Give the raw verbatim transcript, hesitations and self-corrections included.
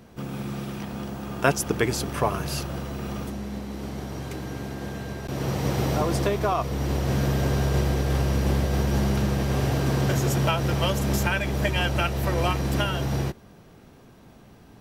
That's the biggest surprise. That was takeoff. This is about the most exciting thing I've done for a long time.